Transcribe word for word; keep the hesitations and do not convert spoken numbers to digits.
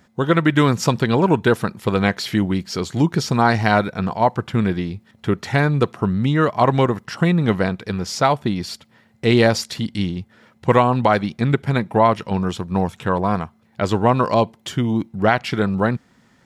We're going to be doing something a little different for the next few weeks, as Lucas and I had an opportunity to attend the premier automotive training event in the Southeast, A S T E, put on by the Independent Garage Owners of North Carolina. As a runner-up to Ratchet and Wrench,